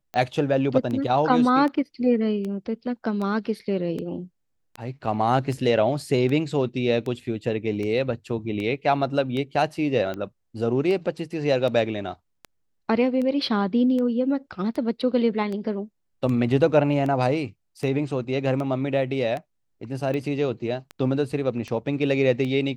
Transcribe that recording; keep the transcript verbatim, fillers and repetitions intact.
Actual value तो पता नहीं इतना क्या होगी कमा उसकी। किस लिए रही हूँ, तो इतना कमा किस लिए रही हूँ? भाई कमा किस ले रहा हूँ, सेविंग्स होती है कुछ फ्यूचर के लिए, बच्चों के लिए, क्या मतलब ये क्या चीज है, मतलब जरूरी है पच्चीस तीस हजार का बैग लेना? अरे अभी मेरी शादी नहीं हुई है, मैं कहाँ से बच्चों के लिए प्लानिंग करूँ? तो मुझे तो करनी है ना भाई। सेविंग्स होती है, घर में मम्मी डैडी है, इतनी सारी चीजें होती है, तुम्हें तो सिर्फ अपनी शॉपिंग की लगी रहती है, ये नहीं